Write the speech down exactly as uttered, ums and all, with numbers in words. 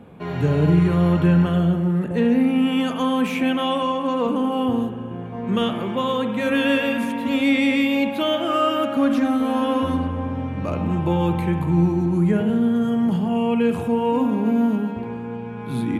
در یاد من ای آشنا مأوا گرفتی تا کجا، من با که گویم حال خود زیر